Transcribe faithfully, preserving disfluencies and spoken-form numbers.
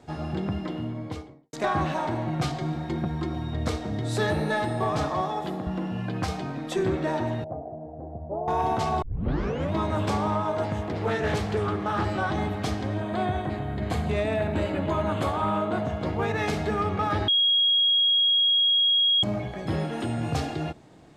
Sky high, send that boy off to die. Oh, wanna holler the way they do my life. Yeah, made me wanna holler the way they do my life.